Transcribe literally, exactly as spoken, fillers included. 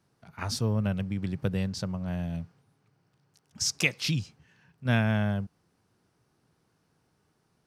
aso na nabibili pa din sa mga sketchy na